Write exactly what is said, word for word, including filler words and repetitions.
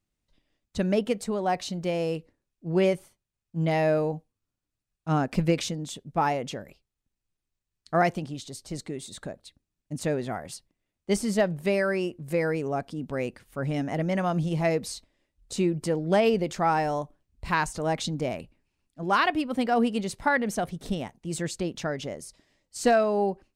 to make it to Election Day with no uh, convictions by a jury. Or I think he's just, his goose is cooked, and so is ours. This is a very, very lucky break for him. At a minimum, he hopes to delay the trial past Election Day. A lot of people think, oh, he can just pardon himself. He can't. These are state charges. So